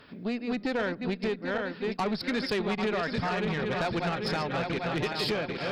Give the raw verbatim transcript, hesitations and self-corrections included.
We we did our we did. I was going to say we did our time here, but that would not sound like it. It should.